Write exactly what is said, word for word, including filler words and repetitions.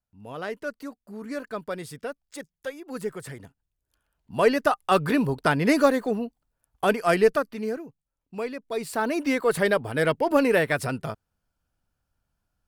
मलाई त त्यो कुरियर कम्पनीसित चित्तै बुझेको छैन। मैले त अग्रिम भुक्तानी नै गरेको हुँ अनि अहिले त तिनीहरू मैले पैसा नै दिएको छैन भनेर पो भनिरहेका छन् त।